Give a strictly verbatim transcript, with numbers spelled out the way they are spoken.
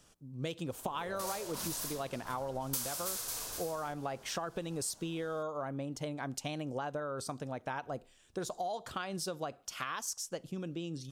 making a fire, right, which used to be like an hour-long endeavor, or I'm like sharpening a spear, or I'm maintaining, I'm tanning leather or something like that. Like there's all kinds of like tasks that human beings